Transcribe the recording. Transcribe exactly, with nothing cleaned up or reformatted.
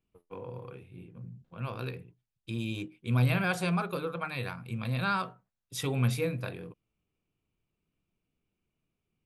Oh, y, bueno, vale. Y, y mañana me vas a llamar de otra manera. Y mañana, según me sienta, yo.